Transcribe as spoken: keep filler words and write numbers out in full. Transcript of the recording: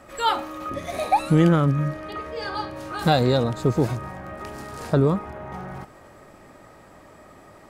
ستوب. وين هذا؟ هاي يلا شوفوها حلوة؟